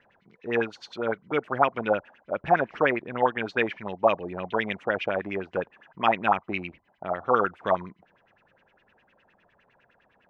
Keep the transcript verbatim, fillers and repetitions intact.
is uh, good for helping to uh, penetrate an organizational bubble, you know, bring in fresh ideas that might not be uh, heard from